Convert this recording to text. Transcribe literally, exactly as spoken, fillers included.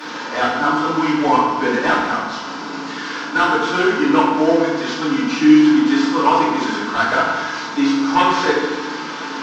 outcomes, and we want better outcomes. Number two, you're not born with discipline, you choose to be disciplined. I think this is a cracker. This concept